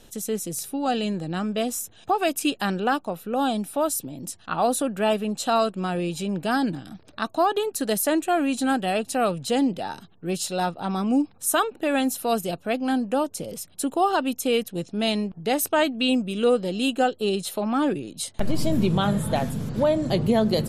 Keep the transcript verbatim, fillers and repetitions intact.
practices is fueling the numbers. Poverty and lack of law enforcement are also driving child marriage in Ghana. According to the Central Regional Director of Gender, Richlove Amamu, some parents force their pregnant daughters to cohabitate with men despite being below the legal age for marriage. Tradition demands that when a girl gets